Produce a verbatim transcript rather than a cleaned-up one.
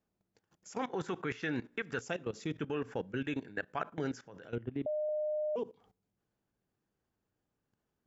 Some also question if the site was suitable for building apartments for the elderly group.